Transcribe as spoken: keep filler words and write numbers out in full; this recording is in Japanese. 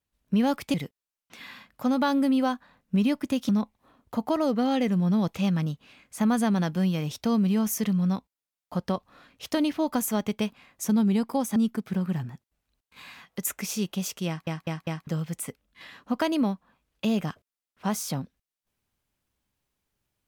魅惑テーブル。この番組は魅力的の心奪われるものをテーマに、さまざまな分野で人を魅了するもの、こと、人にフォーカスを当てて、その魅力を探りに行くプログラム。美しい景色やややや動物、他にも映画、ファッション、